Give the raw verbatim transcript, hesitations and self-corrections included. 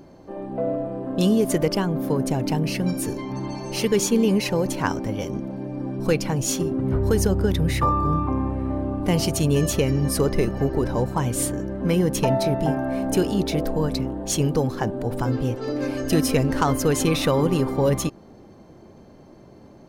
明叶子的丈夫叫张生子，是个心灵手巧的人，会唱戏，会做各种手工。但是几年前左腿股骨头坏死，没有钱治病，就一直拖着，行动很不方便，就全靠做些手里活计。